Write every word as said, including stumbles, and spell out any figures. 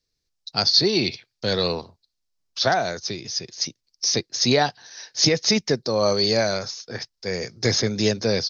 Así, pero, o sea, sí, sí, sí, sí, sí, ha- sí existe todavía este, descendiente de